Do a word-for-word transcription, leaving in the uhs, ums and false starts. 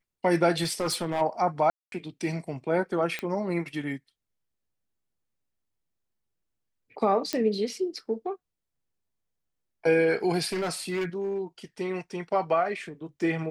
Qualidade gestacional abaixo do termo completo, eu acho que eu não lembro direito. Qual você me disse? Desculpa. É, o recém-nascido que tem um tempo abaixo do termo